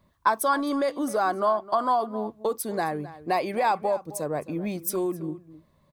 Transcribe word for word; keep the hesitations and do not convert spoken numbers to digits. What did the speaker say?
atọ n'ime ụzọ anọ ọnụọgụ otu narị na iri abụọ pụtara iri itoolu.